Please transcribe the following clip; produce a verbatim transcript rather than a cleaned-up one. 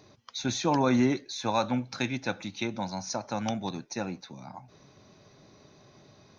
Ce surloyer sera donc très vite appliqué dans un certain nombre de territoires.